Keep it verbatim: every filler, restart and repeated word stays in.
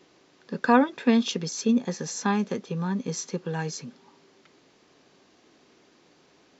the current trend should be seen as a sign that demand is stabilising